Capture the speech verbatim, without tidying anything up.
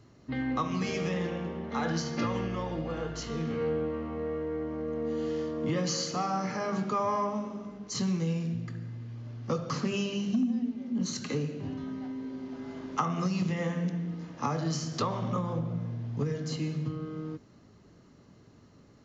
I'm leaving, I just don't know where to. Yes, I have got to make a clean escape. I'm leaving, I just don't know where to.